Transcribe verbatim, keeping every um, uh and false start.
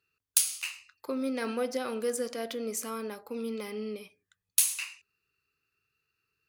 Kumi na moja ongeza tatu ni sawa na kumi na nne.